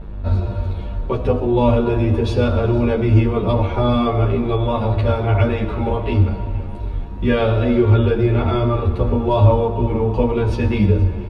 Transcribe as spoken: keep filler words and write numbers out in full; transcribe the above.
واتقوا الله الذي تساءلون به والأرحام إن الله كان عليكم رقيبا. يا أيها الذين آمنوا اتقوا الله وقولوا قولا سديدا